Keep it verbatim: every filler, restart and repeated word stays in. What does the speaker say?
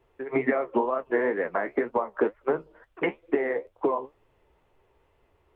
milyar dolar nerede? Merkez Bankası'nın tek de kural